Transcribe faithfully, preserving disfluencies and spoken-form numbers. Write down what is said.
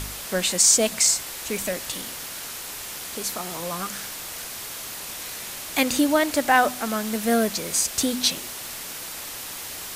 verses six through thirteen. Please follow along. And he went about among the villages, teaching.